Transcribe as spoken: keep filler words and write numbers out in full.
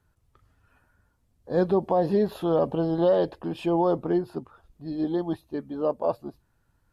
Эту позицию определяет ключевой принцип неделимости безопасности.